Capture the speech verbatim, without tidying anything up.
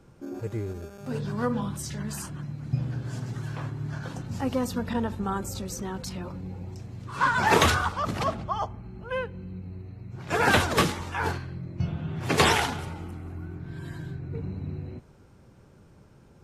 But you're monsters. I guess we're kind of monsters now, too.